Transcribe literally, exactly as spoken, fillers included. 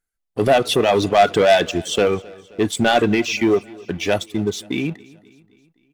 Well, that's what I was about to add you. So it's not an issue of adjusting the speed.